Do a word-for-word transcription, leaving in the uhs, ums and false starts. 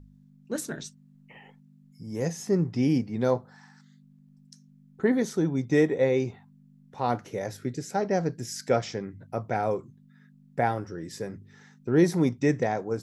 listeners. Yes, indeed. You know, previously we did a podcast. We decided to have a discussion about boundaries. And the reason we did that was